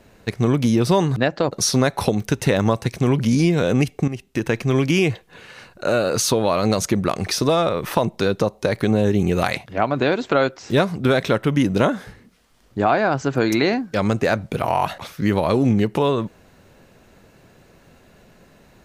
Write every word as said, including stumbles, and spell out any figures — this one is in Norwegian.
teknologi og sånn. Nettopp. Så når jeg kom til tema teknologi, nitten nitti-teknologi, så var han ganske blank. Så da fant jeg ut at jeg kunne ringe deg. Ja, men det høres bra ut. Ja, du er klar til å bidra? Ja, ja, selvfølgelig. Ja, men det er bra. Vi var jo unge på